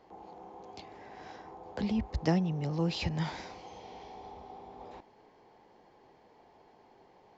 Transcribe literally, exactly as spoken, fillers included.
клип дани милохина